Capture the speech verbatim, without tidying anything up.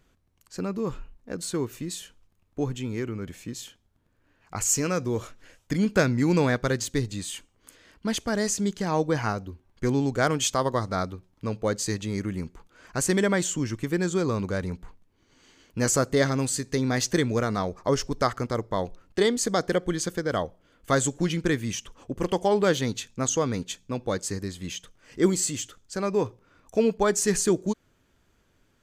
Senador, é do seu ofício pôr dinheiro no orifício? Ah, senador, trinta mil não é para desperdício. Mas parece-me que há algo errado. Pelo lugar onde estava guardado, não pode ser dinheiro limpo. Assemelha mais sujo que venezuelano garimpo. Nessa terra não se tem mais tremor anal ao escutar cantar o pau. Treme se bater a Polícia Federal. Faz o cu de imprevisto. O protocolo do agente, na sua mente, não pode ser desvisto. Eu insisto, senador, como pode ser seu cu...